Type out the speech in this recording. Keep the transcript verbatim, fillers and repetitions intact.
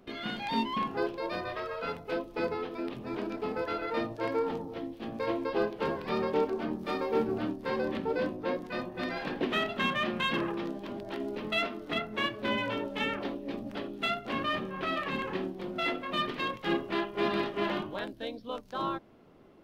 When things look dark